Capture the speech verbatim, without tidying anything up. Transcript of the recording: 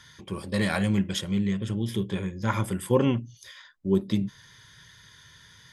وتروح دلق عليهم البشاميل يا باشا، بص وتفتحها في الفرن وتدي